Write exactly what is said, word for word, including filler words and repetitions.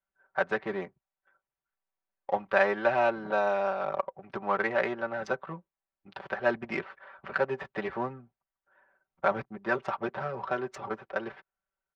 هتذاكر إيه؟ قُمت قايل لها ال قُمت مورّيها إيه اللي أنا هاذاكره، قُمت فاتح لها الPDF فخدت التليفون، فقامت مدّياه لصاحبتها وخلّت صاحبتها تقلِّب